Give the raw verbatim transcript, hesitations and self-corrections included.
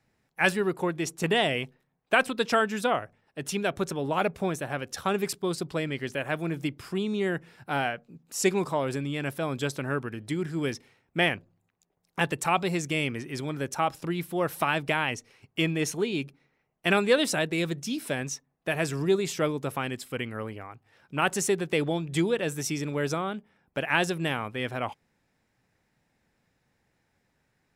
As we record this today, that's what the Chargers are. A team that puts up a lot of points, that have a ton of explosive playmakers, that have one of the premier uh, signal callers in the N F L in Justin Herbert, a dude who is, man, at the top of his game, is, is one of the top three, four, five guys in this league. And on the other side, they have a defense that has really struggled to find its footing early on. Not to say that they won't do it as the season wears on, but as of now, they have had a